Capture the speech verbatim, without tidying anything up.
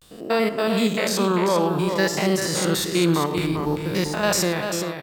He gets a roll, he does enter the emo, this